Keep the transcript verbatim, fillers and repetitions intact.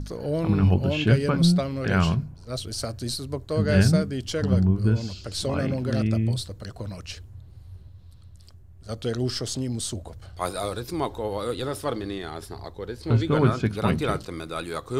on, on ga jednostavno reši. Sad, isto zbog toga je sad i Červak ono, persona non grata posta preko noći. Zato je rušao s njim u sukob. Pa recimo, ako, jedna stvar mi nije jasna. Ako recimo vi garantirate medalju, ako je